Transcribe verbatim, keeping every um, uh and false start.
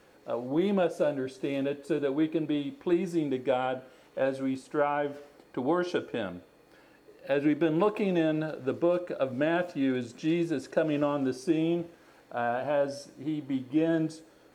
Uh, we must understand it so that we can be pleasing to God as we strive to worship Him. As we've been looking in the book of Matthew, as Jesus coming on the scene, uh, as He begins